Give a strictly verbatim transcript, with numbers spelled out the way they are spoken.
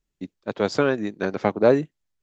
atuação, né, de- na, na faculdade?